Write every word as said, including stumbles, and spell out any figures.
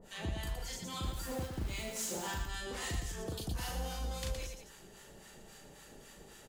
I just wanna put inside.